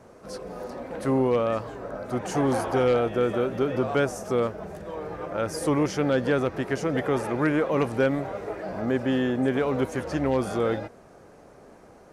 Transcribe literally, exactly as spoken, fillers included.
To uh, to choose the the the, the best uh, uh, solution, ideas, application, because really all of them, maybe nearly all the fifteen was. Uh,